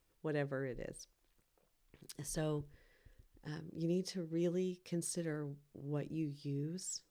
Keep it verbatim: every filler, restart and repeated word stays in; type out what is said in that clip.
whatever it is. So um, you need to really consider what you use